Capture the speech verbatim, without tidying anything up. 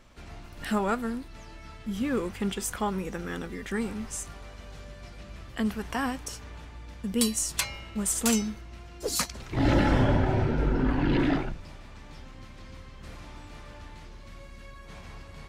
However, you can just call me the man of your dreams. And with that, the beast was slain.